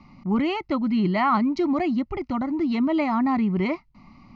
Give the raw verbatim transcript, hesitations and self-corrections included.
ஒரே தொகுதியில அஞ்சு முறை எப்படி தொடர்ந்து எம்எல்ஏ ஆனார் இவரு?